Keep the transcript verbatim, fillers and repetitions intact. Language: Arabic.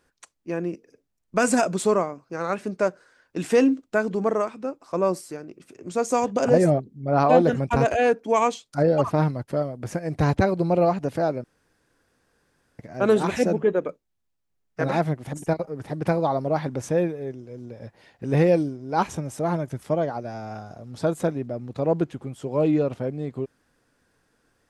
يعني بزهق بسرعة، يعني عارف انت، الفيلم تاخده مرة واحدة خلاص، يعني المسلسل اقعد بقى لسه ايوه، ما انا هقول لك، ثمان ما انت هت... حلقات وعشر. ايوه فاهمك فاهمك، بس انت هتاخده مره واحده فعلا. انا مش بحبه الاحسن. كده بقى، يعني انا بحب. عارف انك بتحب تاخد... بتحب تاخده على مراحل، بس هي ال... ال... اللي هي الاحسن الصراحه انك تتفرج على مسلسل يبقى مترابط، يكون صغير فاهمني، يكون